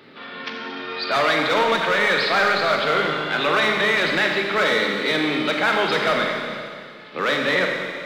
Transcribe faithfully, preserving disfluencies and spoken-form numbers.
Starring Joel McRae as Cyrus Archer and Lorraine Day as Nancy Crane in The Camels Are Coming. Lorraine Day